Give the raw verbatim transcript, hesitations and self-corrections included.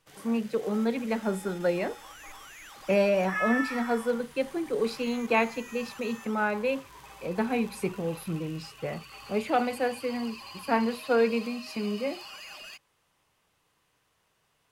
Kesinlikle onları bile hazırlayın. Eee, onun için hazırlık yapın ki o şeyin gerçekleşme ihtimali e, daha yüksek olsun demişti. E, şu an mesela senin sen de söyledin şimdi.